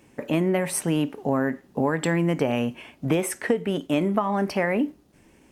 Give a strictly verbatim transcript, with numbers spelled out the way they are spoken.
in their sleep or, or during the day. This could be involuntary.